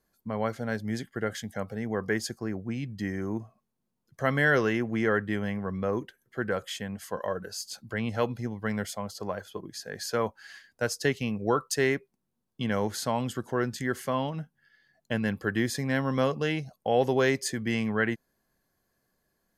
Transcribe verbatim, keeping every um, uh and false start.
my wife and I's music production company, where basically we do, primarily we are doing remote production for artists, bringing, helping people bring their songs to life is what we say. So that's taking work tape, you know, songs recorded into your phone and then producing them remotely all the way to being ready